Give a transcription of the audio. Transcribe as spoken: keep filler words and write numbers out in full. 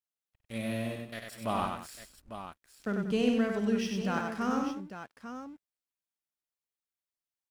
and Xbox. Xbox. From Game Revolution dot com.